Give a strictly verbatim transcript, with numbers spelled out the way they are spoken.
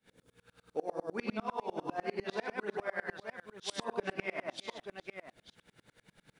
or we know that it is everywhere, it's everywhere spoken against, spoken against.